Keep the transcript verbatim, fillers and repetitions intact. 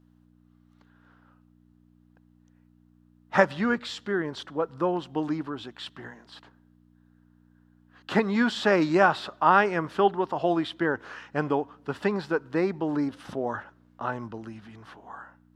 Have you experienced what those believers experienced? Can you say, yes, I am filled with the Holy Spirit, and the, the things that they believed for, I'm believing for?